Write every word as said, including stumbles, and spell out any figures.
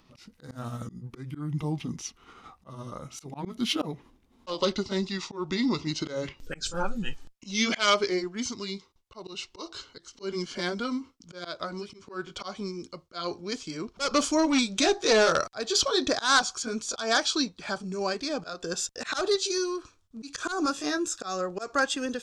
and beg your indulgence. Uh, so on with the show. I'd like to thank you for being with me today. Thanks for having me. You have a recently published book, Exploiting Fandom, that I'm looking forward to talking about with you. But before we get there, I just wanted to ask, since I actually have no idea about this, how did you become a fan scholar? What brought you into